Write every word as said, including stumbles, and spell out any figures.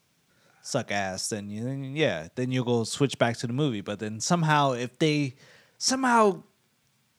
suck ass, then you, yeah, then you'll go switch back to the movie. But then somehow, if they somehow